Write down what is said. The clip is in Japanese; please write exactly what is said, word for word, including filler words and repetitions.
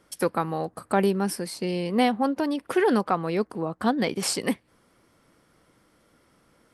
とかもかかりますし、ね、本当に来るのかもよくわかんないですしね。